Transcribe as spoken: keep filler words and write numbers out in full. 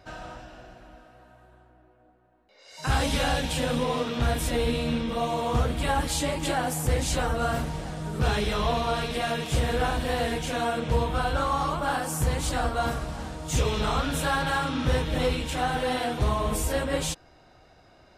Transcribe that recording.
اگر که حرمت این بارگه شکسته شود و یا اگر که ره کرب و بلا بسته شود، چونان زنم به پیکر قاسب